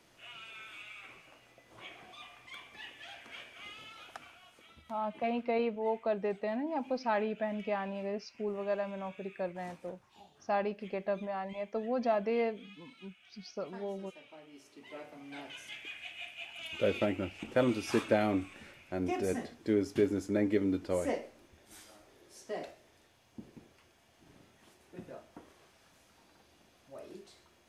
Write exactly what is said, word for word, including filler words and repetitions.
हाँ, कहीं कहीं वो कर देते हैं ना कि आपको साड़ी पहन के आनी है, अगर स्कूल वगैरह में नौकरी कर रहे हैं तो साड़ी के गेटअप में आनी है, तो वो ज्यादा वो वो- Dave Franklin. Tell him to sit down and uh, Gibson, do his business, and then give him the toy. sit, stay. Good dog. Wait.